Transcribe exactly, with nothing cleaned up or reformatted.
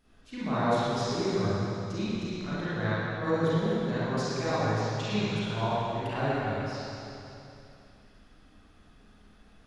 A few miles from the city of Rome, deep, deep underground, were those wonderful networks of galleries and chambers called the catacombs.